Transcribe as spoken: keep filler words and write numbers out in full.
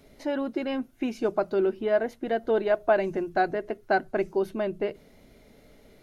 Ser útil en fisiopatología respiratoria para intentar detectar precozmente